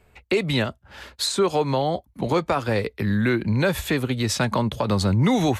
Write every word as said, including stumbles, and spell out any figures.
Eh bien, ce roman reparaît le neuf février cinquante-trois dans un nouveau